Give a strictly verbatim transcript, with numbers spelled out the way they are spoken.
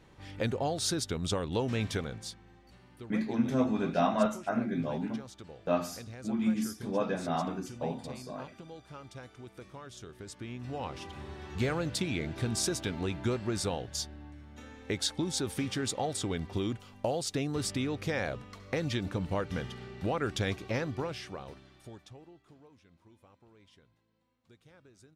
and all systems are low maintenance. Mitunter wurde damals angenommen, dass Uli Store der Name des Autos sei. Guaranteeing consistently good results. Exclusive features also include all stainless steel cab, engine compartment, water tank and brush shroud for total corrosion-proof operation. The cab is in